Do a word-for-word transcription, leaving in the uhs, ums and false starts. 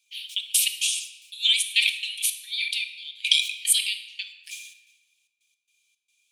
My section before you do, Molly. It's like a joke.